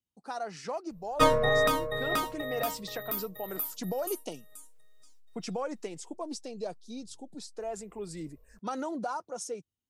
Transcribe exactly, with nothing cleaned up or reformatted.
o cara jogue bola e mostre no campo que ele merece vestir a camisa do Palmeiras. Futebol ele tem. Futebol ele tem. Desculpa me estender aqui, desculpa o estresse, inclusive. Mas não dá pra aceitar